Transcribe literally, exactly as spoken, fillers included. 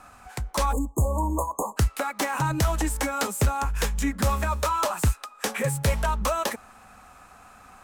Corre como um lobo, que a guerra não descansa. De Grove a balas, respeita a banca.